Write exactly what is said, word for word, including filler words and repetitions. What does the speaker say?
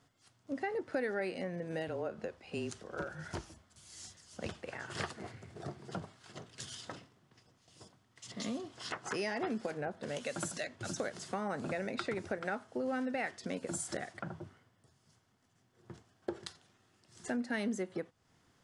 and kind of put it right in the middle of the paper, like that. Okay. See, I didn't put enough to make it stick. That's where it's falling. You got to make sure you put enough glue on the back to make it stick. Sometimes if you